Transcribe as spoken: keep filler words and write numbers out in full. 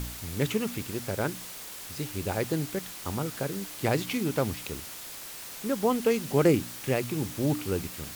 مےٚ چھنہٕ فکر تران ز ہدایتن پیٹھ عمل کرٕنۍ کیازِ چھ یوتاہ مشکل۔ مےٚ ووٚن تۄہہ گۄڈے ٹریکنگ بوٗٹھ لٲگتھ یُن۔